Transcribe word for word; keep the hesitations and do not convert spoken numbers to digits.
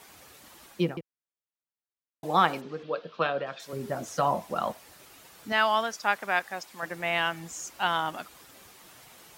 you know, aligned with what the cloud actually does solve well. Now, all this talk about customer demands, um,